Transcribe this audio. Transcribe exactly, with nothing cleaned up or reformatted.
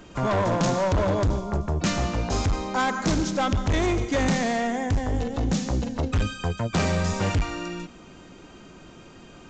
Oh, I couldn't stop thinking.